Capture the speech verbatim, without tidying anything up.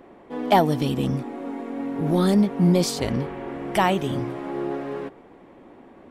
Elevating. One mission guiding.